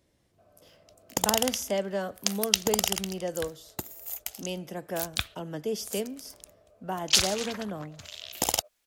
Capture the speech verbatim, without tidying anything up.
Va decebre molts vells admiradors, mentre que, al mateix temps, va atreure de nous.